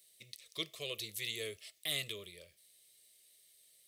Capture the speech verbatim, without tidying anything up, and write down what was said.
Good quality video and audio.